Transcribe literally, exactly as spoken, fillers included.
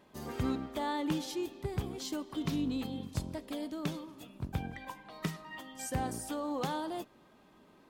二人して食事に来たけど誘われ